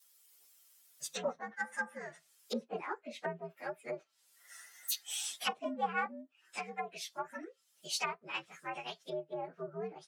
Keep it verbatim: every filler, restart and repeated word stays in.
Ich bin gespannt auf Fazit. Ich bin auch gespannt auf Fazit. Katrin, wir haben darüber gesprochen. Wir starten einfach mal direkt. Wir, wir holen euch